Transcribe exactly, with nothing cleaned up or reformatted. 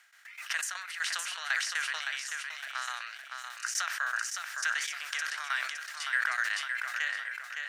can some of your social activities um, um, suffer so that you can give time to your garden?